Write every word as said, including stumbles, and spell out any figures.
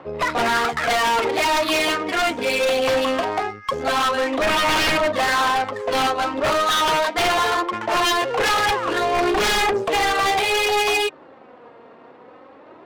Поздравляем друзей с Новым годом, с Новым годом, отпразднуем скорей.